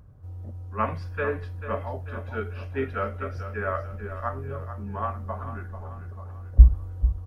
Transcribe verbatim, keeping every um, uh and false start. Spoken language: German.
Rumsfeld behauptete später, dass der Gefangene human behandelt worden sei.